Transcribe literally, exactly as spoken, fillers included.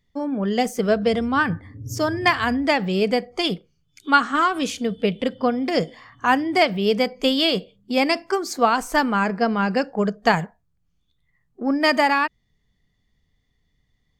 உள்ள சிவபெருமான் சொன்ன அந்த வேதத்தை மகாவிஷ்ணு பெற்றுக்கொண்டு அந்த வேதத்தையே எனக்கும் சுவாச மார்க்கமாக கொடுத்தார். உன்னதரான